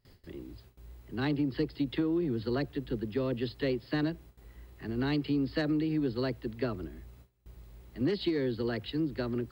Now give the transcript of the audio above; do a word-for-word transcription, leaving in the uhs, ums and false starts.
In nineteen sixty-two, he was elected to the Georgia State Senate, and in nineteen seventy, he was elected governor. In this year's elections, Governor